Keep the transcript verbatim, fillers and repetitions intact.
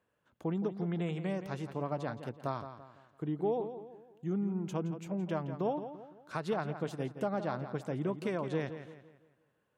본인도 국민의힘에 다시 돌아가지 않겠다. 그리고 윤 전 총장도 가지 않을 것이다. 입당하지 않을 것이다. 이렇게 어제